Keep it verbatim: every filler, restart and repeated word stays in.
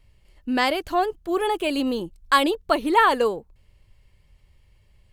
Marathon पूर्ण केली मी आणि पहिला आलो.